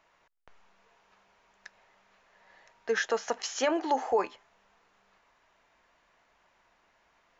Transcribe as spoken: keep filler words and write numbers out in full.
ты что совсем глухой